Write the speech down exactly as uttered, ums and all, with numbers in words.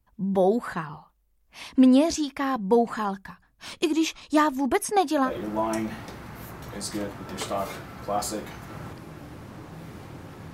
Bouchal. Mně říká bouchálka. I když já vůbec nedělám...